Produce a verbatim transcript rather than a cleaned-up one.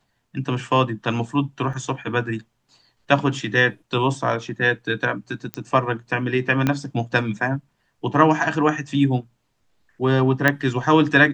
انت مش فاضي، انت المفروض تروح الصبح بدري، تاخد شيتات، تبص على شيتات، تع- تت- تتفرج، تعمل ايه، تعمل نفسك مهتم، فاهم؟ وتروح اخر واحد فيهم و- وتركز وحاول